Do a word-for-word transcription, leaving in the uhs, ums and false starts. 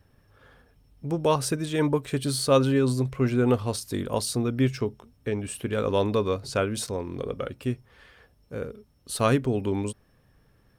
Bu bahsedeceğim bakış açısı sadece yazılım projelerine has değil. Aslında birçok endüstriyel alanda da, servis alanında da belki e, sahip olduğumuz